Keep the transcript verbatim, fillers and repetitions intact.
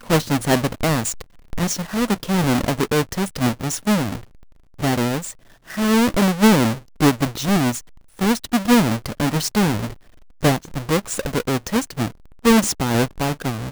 questions have been asked as to how the canon of the Old Testament was formed. That is, how and when did the Jews first begin to understand that the books of the Old Testament were inspired by God?